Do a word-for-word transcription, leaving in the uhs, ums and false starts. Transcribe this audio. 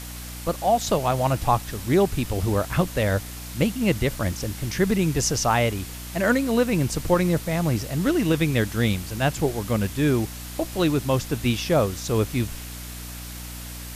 But also I want to talk to real people who are out there making a difference and contributing to society and earning a living and supporting their families and really living their dreams. And that's what we're going to do, hopefully, with most of these shows. So if you've